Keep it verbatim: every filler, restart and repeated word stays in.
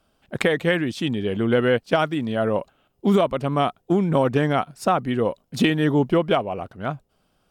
အခက်အခဲတွေရှိနေတယ်လို့လည်းပဲကြားသိနေရတော့ဥစွာပထမဦးနော်ဒင်းကစပြီးတော့အခြေအနေကိုပြောပြပါလားခင်ဗျာ